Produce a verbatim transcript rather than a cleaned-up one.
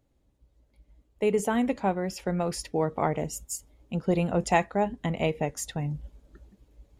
They designed the covers for most Warp artists, including Autechre and Aphex Twin.